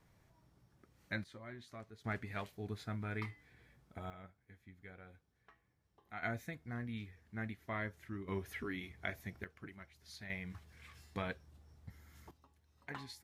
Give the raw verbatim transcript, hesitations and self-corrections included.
And so I just thought this might be helpful to somebody uh, if you've got a. I think ninety, ninety-five through oh three, I think they're pretty much the same, but I just